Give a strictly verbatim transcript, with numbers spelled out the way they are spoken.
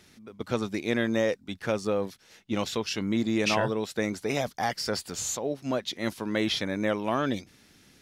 because of the internet, because of, you know, social media and sure. all of those things, they have access to so much information and they're learning